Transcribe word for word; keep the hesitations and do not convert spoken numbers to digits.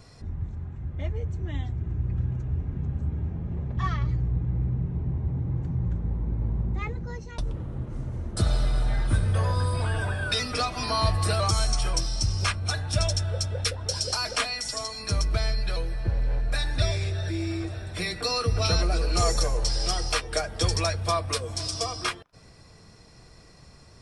Evet mi? Aa. Ben de koşarım. Got dope like Pablo.